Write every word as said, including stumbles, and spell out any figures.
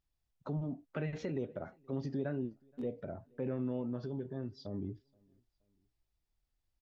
como parece lepra, como si tuvieran lepra, pero no, no se convierten en zombies.